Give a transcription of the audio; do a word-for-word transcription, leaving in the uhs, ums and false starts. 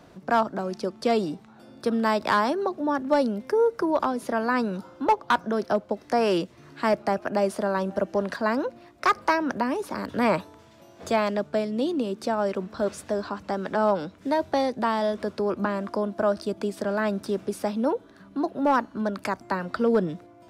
pro đầu chuột chì chùm này ái mốc mọt vinh cứ cua oi sra lanh mốc ọt đôi ở bục tề hai tay vào đây sra lanh propon kháng cắt tam đáy sạn nè cha nợ pel ní nè choi rùm phợp từ họ tay mà đòn nợ pel đài từ tụi bàn côn pro chia tì sra lanh chia pi say nút mốc mọt mình cắt tam khuôn